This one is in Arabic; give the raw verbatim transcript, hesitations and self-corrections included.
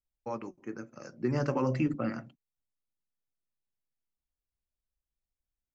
بعض وكده، فالدنيا هتبقى لطيفة يعني.